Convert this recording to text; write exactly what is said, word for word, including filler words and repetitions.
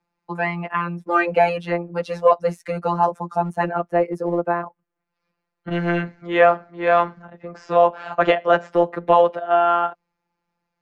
and more engaging, which is what this Google Helpful Content update is all about. Mm-hmm. Yeah, yeah, I think so. Okay, let's talk about uh